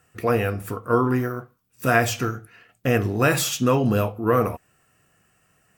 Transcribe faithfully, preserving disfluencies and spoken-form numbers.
plan for earlier, faster, and less snowmelt runoff.